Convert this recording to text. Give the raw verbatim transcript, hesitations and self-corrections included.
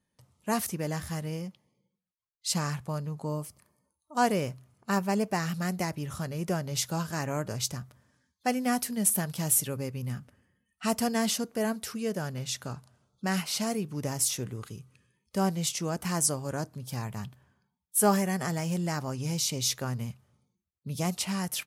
رفتی بالاخره؟ شهربانو گفت آره، اول بهمن دبیرخانه دانشگاه قرار داشتم ولی نتونستم کسی رو ببینم. حتی نشد برم توی دانشگاه. محشری بود از شلوغی. دانشجوها تظاهرات میکردن. ظاهراً علیه لوایح ششگانه. میگن چتر